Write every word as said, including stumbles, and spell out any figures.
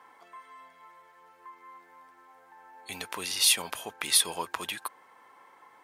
Une position propice au repos du corps.